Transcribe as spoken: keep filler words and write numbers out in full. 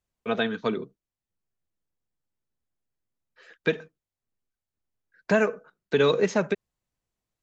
Una Time in Hollywood. Pero, claro, pero esa